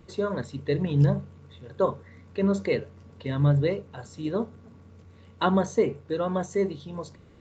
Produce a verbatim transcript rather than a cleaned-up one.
así termina, ¿cierto? ¿Qué nos queda? Que A más B ha sido A más C, pero A más C dijimos que